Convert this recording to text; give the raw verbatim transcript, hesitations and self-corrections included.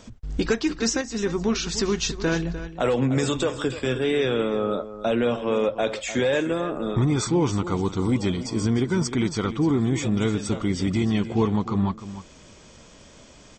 И каких писателей вы больше всего читали? Alors, mes auteurs préférés euh, à l'heure actuelle. Euh... Мне сложно кого-то выделить. Из американской литературы мне очень нравятся произведения Кормака Мака.